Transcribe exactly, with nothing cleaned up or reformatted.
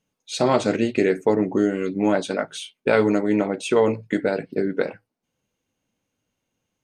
Samas on riigireform kujunenud moesõnaks, peaaegu nagu innovatsioon, küber ja über.